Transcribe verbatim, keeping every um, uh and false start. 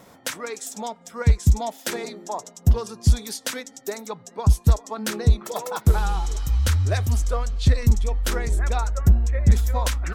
Breaks, more praise, more favor. Closer to your street, then you bust up a neighbor. Levels don't change, your praise God. Before